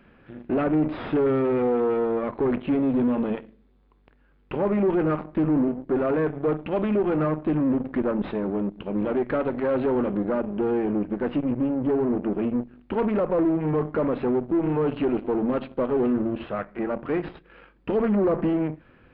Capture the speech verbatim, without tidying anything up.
Navíc jako itieni de mame, trobiluren artelulup, la leb, trobiluren artelulup che danseuen, trobi la becata che aseu la begade, e los becacini mingeuen lo turin, trobi la palum, cama seu pum, si los palumats pareuen lo sac e la pres, trobi la ping,